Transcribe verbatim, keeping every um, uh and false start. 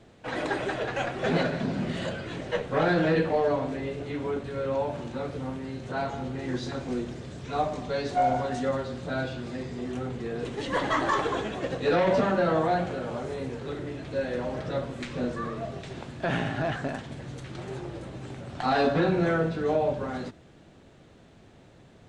Brian made a call on me. He would do it all from dunking on me, tackling me, or simply knocking baseball one hundred yards in fashion and making me run get it. It all turned out all right, though. I mean, look at me today, all tougher because of it. I've been there through all of Brian's